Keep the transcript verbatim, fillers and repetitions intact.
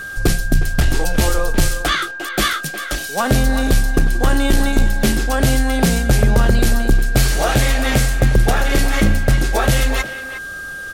One in me, one in me, one in me, me, me, one in me, one in me, one in me, one in me.